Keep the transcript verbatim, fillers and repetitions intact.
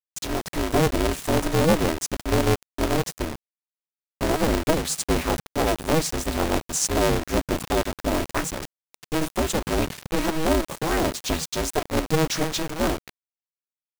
not converted for the deliverance of many identity. However, in Ghosts we have quiet voices that are like a slow drip of hydrochloric acid. In Photoplay, we have low quiet gestures that would do trenchant work.